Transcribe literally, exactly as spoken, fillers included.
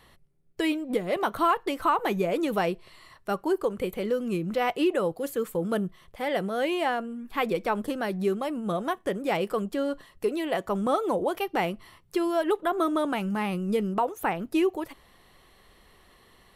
Tuy dễ mà khó, tuy khó mà dễ như vậy. Và cuối cùng thì thầy Lương nghiệm ra ý đồ của sư phụ mình. Thế là mới um, hai vợ chồng khi mà vừa mới mở mắt tỉnh dậy, còn chưa, kiểu như là còn mớ ngủ á các bạn, chưa lúc đó mơ mơ màng màng nhìn bóng phản chiếu của thầy.